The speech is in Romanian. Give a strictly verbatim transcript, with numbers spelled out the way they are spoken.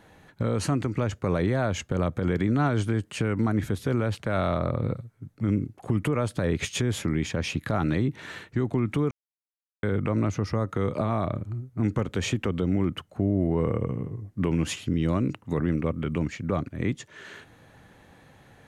S-a întâmplat și pe la Iași, pe la pelerinaj, deci manifestările astea, în cultura asta a excesului și a șicanei, e o cultură doamna Șoșoacă a împărtășit-o de mult cu uh, domnul Simion, vorbim doar de domn și doamne aici,